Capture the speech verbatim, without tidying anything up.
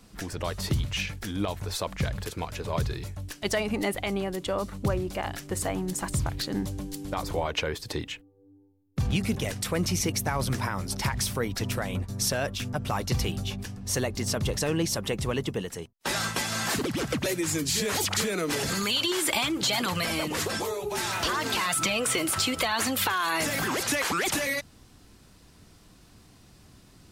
that I teach love the subject as much as I do. I don't think there's any other job where you get the same satisfaction. That's why I chose to teach. You could get twenty-six thousand pounds tax-free to train. Search Apply to Teach. Selected subjects only, subject to eligibility. Ladies and gentlemen. Ladies and gentlemen. Podcasting since two thousand five.